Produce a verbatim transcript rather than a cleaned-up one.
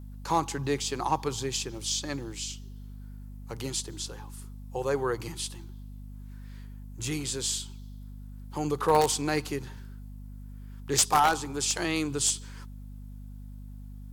contradiction, opposition of sinners against himself. Oh, they were against him. Jesus on the cross naked, despising the shame, the